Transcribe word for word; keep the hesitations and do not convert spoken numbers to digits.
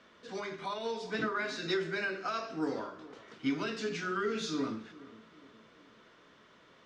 At this point, Paul's been arrested. There's been an uproar. He went to Jerusalem.